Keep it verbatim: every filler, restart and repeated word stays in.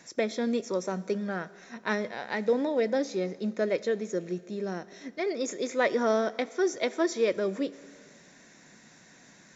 special needs or something lah. I I I don't know whether she has intellectual disability lah. Then it's it's like her at first at first she had a weak